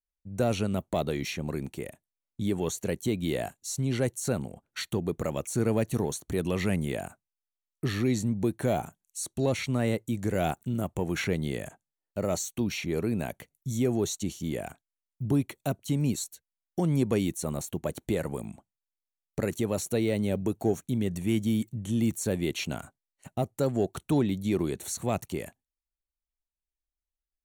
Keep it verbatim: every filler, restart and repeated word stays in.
даже на падающем рынке. Его стратегия – снижать цену, чтобы провоцировать рост предложения. Жизнь быка – сплошная игра на повышение. Растущий рынок – его стихия. Бык – оптимист, он не боится наступать первым. Противостояние быков и медведей длится вечно. От того, кто лидирует в схватке,